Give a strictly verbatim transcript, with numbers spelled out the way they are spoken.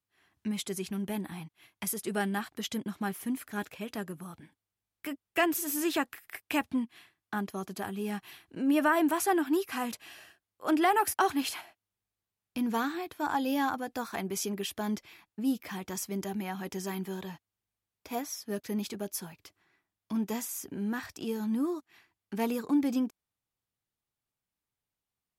mischte sich nun Ben ein. »Es ist über Nacht bestimmt noch mal fünf Grad kälter geworden.« G- »Ganz sicher, K- Captain«, antwortete Alea. »Mir war im Wasser noch nie kalt. Und Lennox auch nicht.« In Wahrheit war Alea aber doch ein bisschen gespannt, wie kalt das Wintermeer heute sein würde. Tess wirkte nicht überzeugt. »Und das macht ihr nur, weil ihr unbedingt